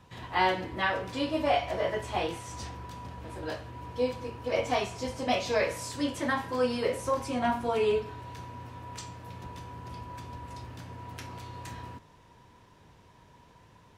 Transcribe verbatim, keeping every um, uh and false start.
Um, now do give it a bit of a taste. Let's have a look. Give, give it a taste just to make sure it's sweet enough for you, it's salty enough for you.